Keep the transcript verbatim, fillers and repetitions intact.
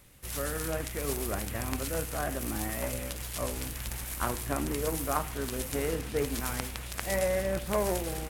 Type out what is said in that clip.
For a show right down by the side of my asshole. Out come the old doctor with his big knife. Asshole.